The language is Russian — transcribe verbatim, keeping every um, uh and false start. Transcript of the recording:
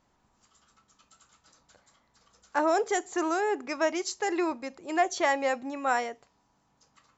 а он тебя целует говорит что любит и ночами обнимает